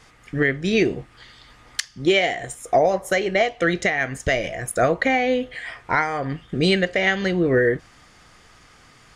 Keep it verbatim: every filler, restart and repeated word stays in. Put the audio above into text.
review. Yes, I'll say that three times fast. Okay. Um, me and the family, we were